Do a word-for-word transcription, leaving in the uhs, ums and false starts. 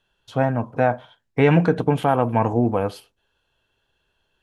نسوان وبتاع. هي ممكن تكون فعلا مرغوبة يا اسطى.